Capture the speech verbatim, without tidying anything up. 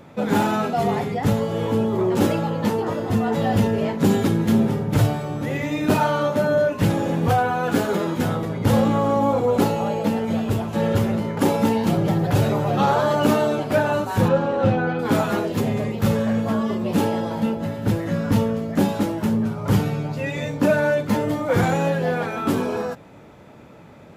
Bawa aja. Yang penting kalau nanti aku mau keluarga gitu ya.